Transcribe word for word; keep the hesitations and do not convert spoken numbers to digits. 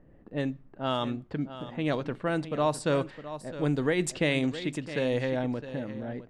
and um, to um, hang out with her friends, but also, friends, but also when the raids came, the raids she could came, say, hey, I'm with him, right?